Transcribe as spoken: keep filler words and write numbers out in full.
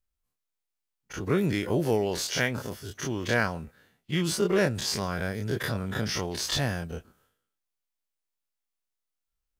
To bring the overall strength of the tool down, use the Blend slider in the Common Controls tab.